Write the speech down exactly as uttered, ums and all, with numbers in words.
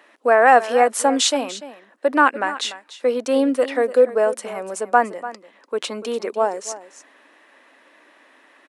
whereof he had some shame, but not much, for he deemed that her good will to him was abundant, which indeed it was.